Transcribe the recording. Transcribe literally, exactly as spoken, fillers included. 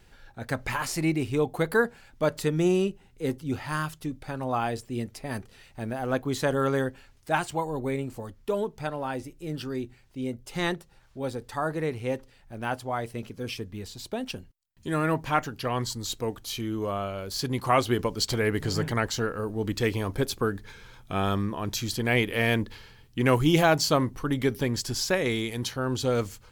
a capacity to heal quicker. But to me, it you have to penalize the intent. And that, like we said earlier, that's what we're waiting for. Don't penalize the injury. The intent was a targeted hit, and that's why I think there should be a suspension. You know, I know Patrick Johnson spoke to uh, Sidney Crosby about this today because mm-hmm. the Canucks are, are, will be taking on Pittsburgh um, on Tuesday night. And, you know, he had some pretty good things to say in terms of